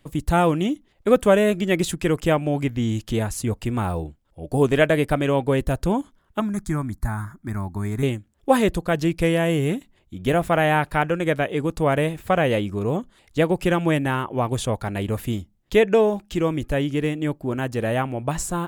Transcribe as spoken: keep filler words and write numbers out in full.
Town igutware nginya gicukiro kia mugithi kia Syokimau. Ukuhuthira ndagika mirongo itatu amu ni kilomita mirongo iri. Wahituka J K I A ingira bara ya kando nigetha igutware bara ya iguru ya gukira mwena wa gucoka Nairobi. Kendo kilomita igiri ni ukuona njira ya Mombasa